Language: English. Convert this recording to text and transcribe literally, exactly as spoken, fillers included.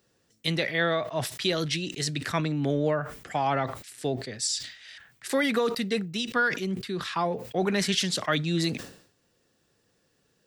in the era of P L G is becoming more product focused. Before you go to dig deeper into how organizations are using